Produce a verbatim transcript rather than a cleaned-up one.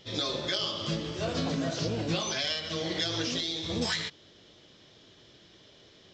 No gum. Gum. I had no gum machine.